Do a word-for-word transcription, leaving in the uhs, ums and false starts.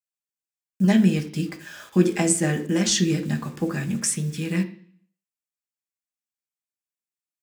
Nem értik, hogy ezzel lesüllyednek a pogányok szintjére,